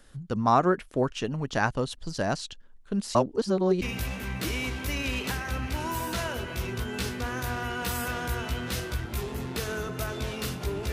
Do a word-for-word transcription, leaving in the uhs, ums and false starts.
The moderate fortune which Athos possessed consolidly.